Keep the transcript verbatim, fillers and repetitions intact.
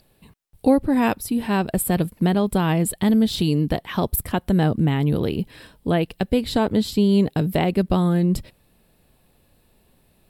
Or perhaps you have a set of metal dies and a machine that helps cut them out manually, like a Big Shot machine, a Vagabond.